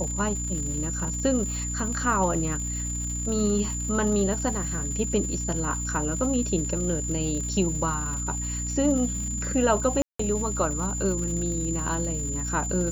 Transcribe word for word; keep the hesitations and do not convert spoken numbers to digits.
บอกว่าอย่างนี้นะคะซึ่งค้างคาวอันเนี้ยมีมันมีลักษณะหางที่เป็นอิสระค่ะแล้วก็มีถิ่นกำเนิดในคิวบาค่ะซึ่งคือเราก็ไม่รู้มาก่อนว่าเออมันมีนะอะไรอย่างเงี้ยค่ะเออ